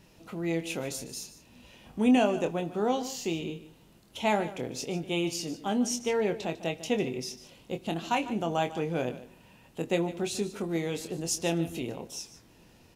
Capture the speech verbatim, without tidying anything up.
career choices. We know that when girls see characters engaged in unstereotyped activities, it can heighten the likelihood that they will pursue careers in the STEM fields.